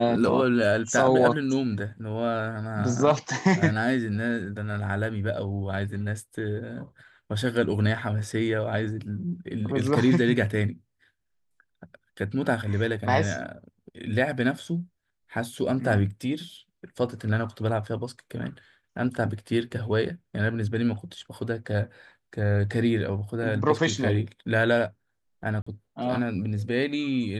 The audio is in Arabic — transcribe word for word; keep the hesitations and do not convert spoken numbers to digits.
اللي هو اه ال- بتاع قبل تصوت. النوم ده، اللي هو انا بالظبط. انا عايز الناس ده، انا العالمي بقى، وعايز الناس ت... واشغل اغنيه حماسيه، وعايز ال... ال... بالظبط. الكارير ده يرجع تاني. كانت متعه، خلي بالك انا بحس. يعني اللعب نفسه حاسه امتع مم. بكتير. الفتره اللي انا كنت بلعب فيها باسكت كمان امتع بكتير كهوايه. يعني انا بالنسبه لي ما كنتش باخدها ك ككارير، او باخدها الباسكت بروفيشنال. كارير، لا لا لا. انا كنت انا اه بالنسبه لي